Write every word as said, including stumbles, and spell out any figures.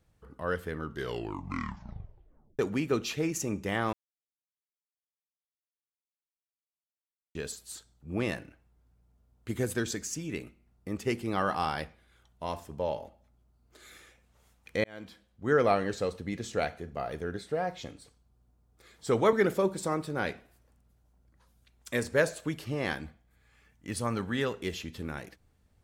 R F M or Bill, that we go chasing down just win because they're succeeding in taking our eye off the ball. And we're allowing ourselves to be distracted by their distractions. So what we're going to focus on tonight, as best we can, is on the real issue tonight.